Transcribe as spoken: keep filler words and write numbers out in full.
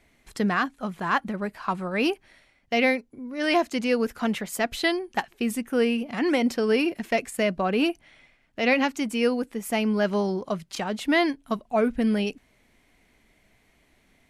aftermath of that, the recovery. They don't really have to deal with contraception that physically and mentally affects their body. They don't have to deal with the same level of judgment, of openly